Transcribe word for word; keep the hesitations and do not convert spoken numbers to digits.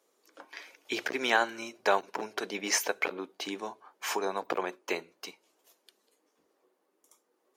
I primi anni da un punto di vista produttivo furono promettenti.